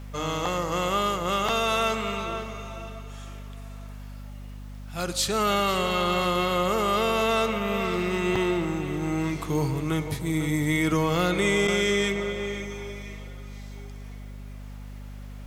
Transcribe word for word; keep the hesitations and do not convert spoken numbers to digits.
هرچند کهنه پیراهنی